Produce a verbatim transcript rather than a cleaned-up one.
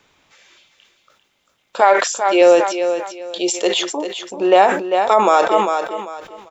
как сделать кисточку для помады